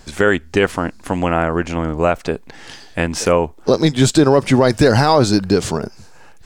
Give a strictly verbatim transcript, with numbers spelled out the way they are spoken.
is very different from when I originally left it. And so let me just interrupt you right there. How is it different?